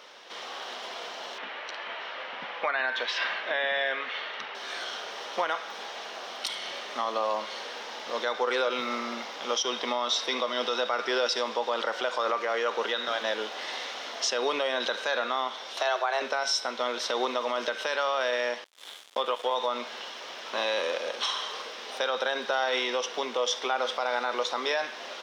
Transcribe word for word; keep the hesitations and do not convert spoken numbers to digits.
Buenas noches. Eh, bueno, no, lo, lo que ha ocurrido en, en los últimos cinco minutos de partido ha sido un poco el reflejo de lo que ha ido ocurriendo en el segundo y en el tercero, ¿no? cero cuarenta, tanto en el segundo como en el tercero. Eh, otro juego con eh, cero treinta y dos puntos claros para ganarlos también.